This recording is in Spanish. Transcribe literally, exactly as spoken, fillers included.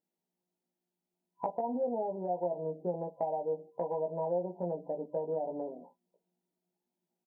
A cambio no había guarniciones árabes o gobernadores en el territorio armenio.